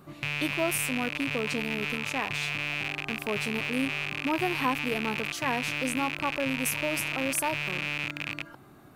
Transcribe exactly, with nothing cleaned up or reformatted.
equals more people generating trash. Unfortunately, more than half the amount of trash is not properly disposed or recycled.